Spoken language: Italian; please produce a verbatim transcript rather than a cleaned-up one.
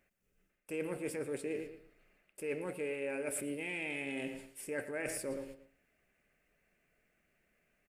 Temo che sia così, temo che alla fine sia questo.